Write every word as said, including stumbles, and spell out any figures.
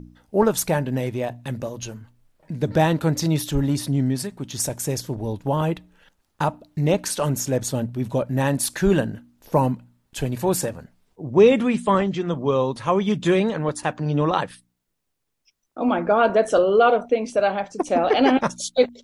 all of Scandinavia and Belgium. The band continues to release new music, which is successful worldwide. Up next on Celebsfront, we've got Nance Coolen from twenty-four seven. Where do we find you in the world? How are you doing and what's happening in your life? Oh my God, that's a lot of things that I have to tell. And I have to say,